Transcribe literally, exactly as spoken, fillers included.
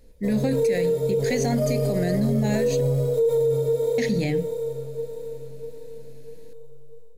Le recueil est présenté comme un hommage aérien.